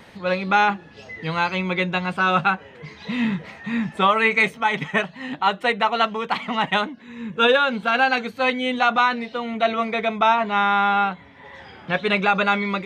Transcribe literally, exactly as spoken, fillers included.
Walang iba, yung aking magandang asawa. Sorry kay Spider, outside ako lang po tayo ngayon. So yun, sana nagustuhan nyo yung laban nitong dalawang gagamba na na pinaglaban namin mag